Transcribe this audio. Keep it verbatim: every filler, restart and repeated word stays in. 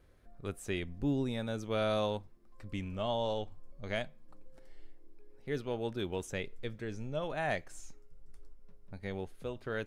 Let's say Boolean as well. Could be null. Okay. Here's what we'll do. We'll say if there's no X, okay, we'll filter it